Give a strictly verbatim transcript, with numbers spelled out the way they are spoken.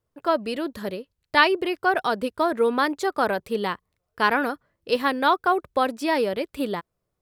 ଙ୍କ ବିରୁଦ୍ଧରେ ଟାଇବ୍ରେକର୍ ଅଧିକ ରୋମାଞ୍ଚକର ଥିଲା, କାରଣ ଏହା ନକ୍‌ଆଉଟ୍ ପର୍ଯ୍ୟାୟରେ ଥିଲା ।